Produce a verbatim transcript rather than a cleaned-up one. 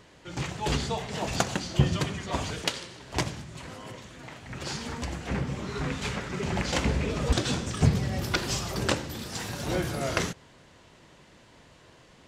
Stop, stop. You're jumping too fast, eh?